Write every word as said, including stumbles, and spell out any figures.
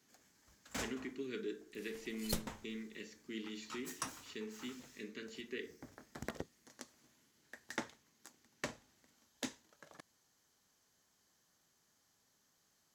Many people have the exact same name as Gwee Li Sui, Shen Si, and Tan Chi Taek.